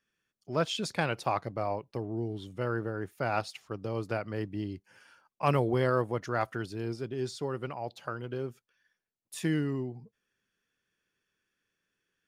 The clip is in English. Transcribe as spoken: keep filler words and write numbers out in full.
Let's just kind of talk about the rules very, very fast for those that may be unaware of what Drafters is. It is sort of an alternative to